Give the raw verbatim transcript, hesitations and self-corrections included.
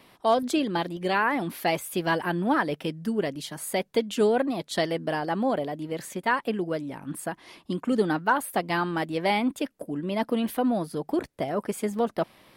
Oggi il Mardi Gras è un festival annuale che dura diciassette giorni e celebra l'amore, la diversità e l'uguaglianza. Include una vasta gamma di eventi e culmina con il famoso corteo che si è svolto a